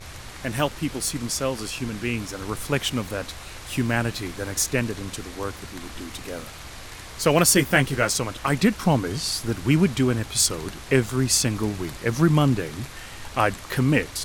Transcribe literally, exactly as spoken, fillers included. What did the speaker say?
and help people see themselves as human beings and a reflection of that humanity then extended into the work that we would do together. So I want to say thank you guys so much. I did promise that we would do an episode every single week. Every Monday, I'd commit